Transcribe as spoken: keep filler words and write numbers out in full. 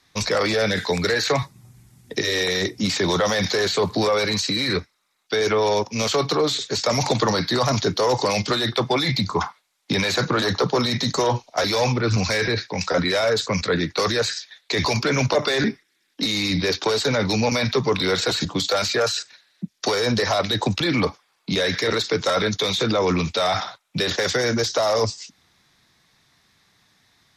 que había en el Congreso eh, y seguramente eso pudo haber incidido. Pero nosotros estamos comprometidos ante todo con un proyecto político y en ese proyecto político hay hombres, mujeres con calidades, con trayectorias que cumplen un papel y después en algún momento por diversas circunstancias pueden dejar de cumplirlo y hay que respetar entonces la voluntad del jefe del Estado.